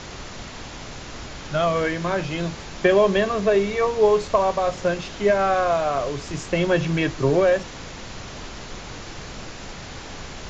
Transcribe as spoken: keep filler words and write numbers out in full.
Não, eu imagino. Pelo menos aí eu ouço falar bastante que a, o sistema de metrô é